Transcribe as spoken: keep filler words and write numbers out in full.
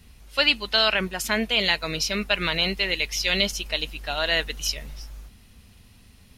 Fue diputado reemplazante en la Comisión Permanente de Elecciones y Calificadora de Peticiones.